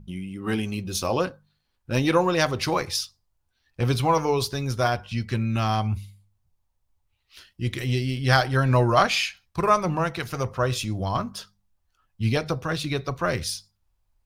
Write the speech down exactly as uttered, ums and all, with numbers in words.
you, you really need to sell it, then you don't really have a choice. If it's one of those things that you can, um, you can, you, you ha- you're in no rush, put it on the market for the price you want. You get the price, you get the price.